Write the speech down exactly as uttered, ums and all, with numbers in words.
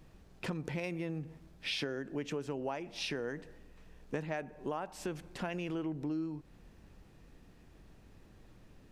companion shirt, which was a white shirt that had lots of tiny little blue